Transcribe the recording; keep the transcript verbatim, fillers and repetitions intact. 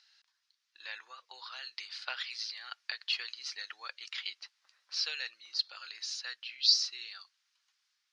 La loi orale des pharisiens actualise la loi écrite, seule admise par les sadducéens.